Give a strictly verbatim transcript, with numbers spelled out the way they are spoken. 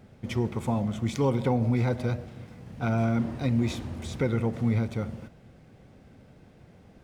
Tour performance. We slowed it down when we had to, um, and we sped it up when we had to.